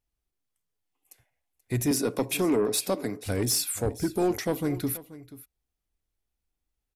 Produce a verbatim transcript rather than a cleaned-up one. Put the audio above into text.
It is a popular stopping place for people traveling to